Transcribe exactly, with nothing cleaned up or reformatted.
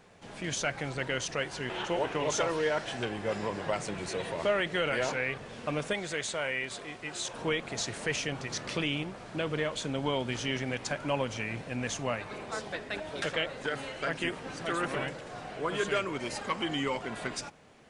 A few seconds, they go straight through. What, what, what kind of reaction have you gotten from the passengers so far? Very good, actually. Yeah? And the things they say is it, it's quick, it's efficient, it's clean. Nobody else in the world is using the technology in this way. Perfect, thank you. Okay, Jeff, thank, thank you. you. It's terrific. When you're done with this, come to New York and fix it.